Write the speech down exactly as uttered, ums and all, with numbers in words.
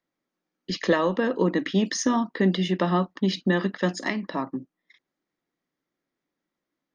Ich glaube, ohne Piepser könnte ich überhaupt nicht mehr rückwärts einparken.